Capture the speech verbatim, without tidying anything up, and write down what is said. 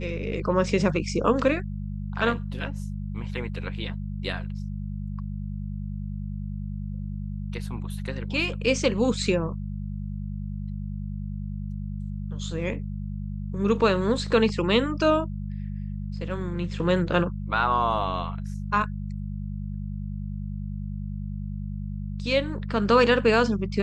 eh, como ciencia ficción, creo. Ah, no. ¿Aventuras? Mezcla de mitología. Diablos. ¿Qué es un bucio? ¿Qué es el bucio? ¿Qué es el bucio? No sé. ¿Un grupo de música? ¿Un instrumento? ¿Será un instrumento? Ah, no. Vamos. Ah. ¿Quién cantó Bailar Pegados en el festival?